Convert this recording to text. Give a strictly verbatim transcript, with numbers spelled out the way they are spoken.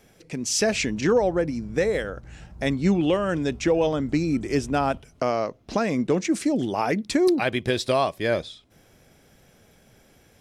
concessions. You're already there, and you learn that Joel Embiid is not uh, playing. Don't you feel lied to? I'd be pissed off, yes.